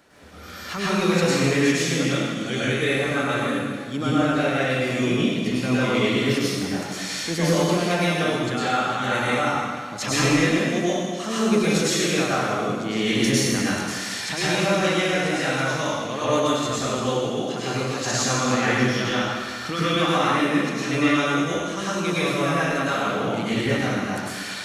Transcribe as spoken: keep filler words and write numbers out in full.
한국에서 진행될 수십년 열대 하나는 이만 달러의 비용이 든다고 얘기해 줬습니다. 그래서 어떻게 하겠냐고 묻자 아내가 장래는 꼭 한국에서 치르겠다고 얘기했습니다. 자기가 이해가 되지 않아서 여러 번 조사 물어보고 가격을 다시 한번 알려주자. 그러면 아내는 자기네가 꼭 한국에서 해야 된다고 얘기를 합니다.